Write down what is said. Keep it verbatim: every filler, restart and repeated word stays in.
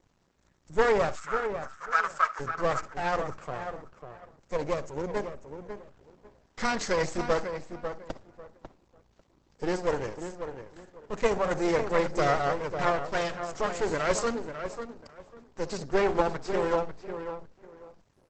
Very abstract. Very abstract. It's brushed out of the car. Going to get a little bit contrasty, but it is what it is. Okay, one of the uh, great uh, power plant structures in Iceland. That's just great raw material.